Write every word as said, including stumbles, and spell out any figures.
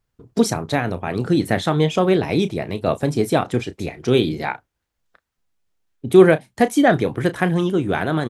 不想蘸的话，你可以在上面稍微来一点那个番茄酱，就是点缀一下。就是它鸡蛋饼不是摊成一个圆的吗？